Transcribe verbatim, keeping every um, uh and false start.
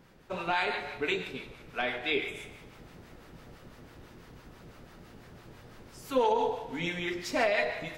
Light blinking like this. So we will check this